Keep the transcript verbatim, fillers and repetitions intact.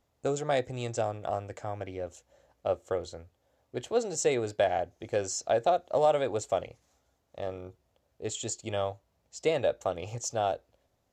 those are my opinions on, on the comedy of, of Frozen, which wasn't to say it was bad, because I thought a lot of it was funny, and it's just, you know, stand-up funny. It's not